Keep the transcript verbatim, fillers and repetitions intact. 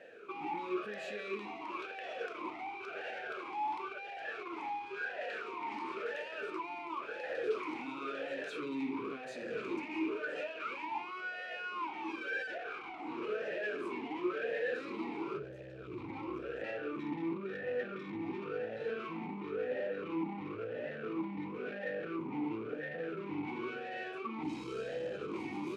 We appreciate it. It's really impressive.